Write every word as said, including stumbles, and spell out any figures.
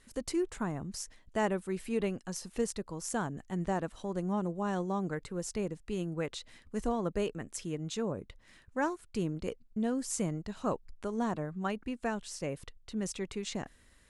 The two triumphs, that of refuting a sophistical son and that of holding on a while longer to a state of being which, with all abatements, he enjoyed, Ralph deemed it no sin to hope the latter might be vouchsafed to Mister Touchett.